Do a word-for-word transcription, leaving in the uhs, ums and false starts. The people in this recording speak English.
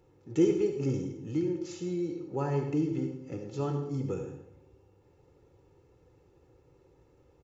David Lee, Lim Chee Wai David, and John Eber.